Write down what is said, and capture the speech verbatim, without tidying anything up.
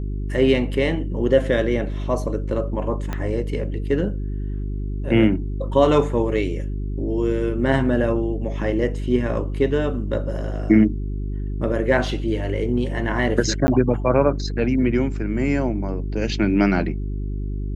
ايا كان، وده فعليا حصلت ثلاث مرات في حياتي قبل كده. آه، امم. إقالة وفورية، ومهما لو محايلات فيها أو كده ببقى امم. ما برجعش فيها، لأني أنا عارف بس لو كان بيبقى قرارك سليم مليون في المية وما بتبقاش ندمان عليه.